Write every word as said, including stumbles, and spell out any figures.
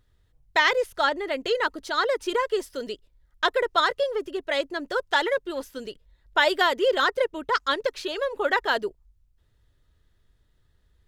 పారీస్ corner అంటే నాకు చాలా చిరాకేస్తుంది. అక్కడ పార్కింగ్ వెతికే ప్రయత్నంతో తలనొప్పి వస్తుంది, పైగా అది రాత్రిపూట అంత క్షేమం కూడా కాదు.